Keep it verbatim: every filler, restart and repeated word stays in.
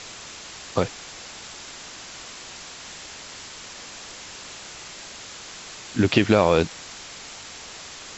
Ouais. Le Kevlar, euh,